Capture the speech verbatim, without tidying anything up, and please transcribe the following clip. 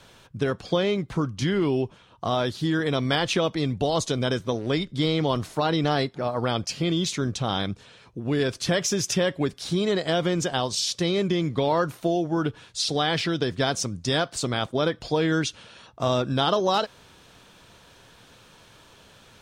They're playing Purdue uh, here in a matchup in Boston. That is the late game on Friday night uh, around ten Eastern time, with Texas Tech with Keenan Evans, outstanding guard, forward, slasher. They've got some depth, some athletic players. Uh, not a lot